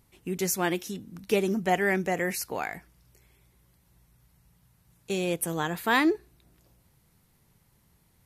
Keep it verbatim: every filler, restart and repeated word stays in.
You just want to keep getting a better and better score. It's a lot of fun.